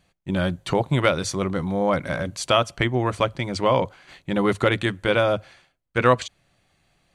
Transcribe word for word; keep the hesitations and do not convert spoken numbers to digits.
you know, talking about this a little bit more. It, it starts people reflecting as well. You know, we've got to give better, better opportunities